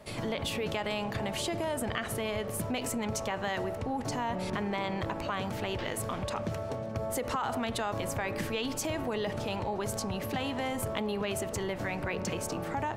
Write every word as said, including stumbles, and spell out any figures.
Literally getting kind of sugars and acids, mixing them together with water, and then applying flavours on top. So part of my job is very creative. We're looking always to new flavours and new ways of delivering great tasting products.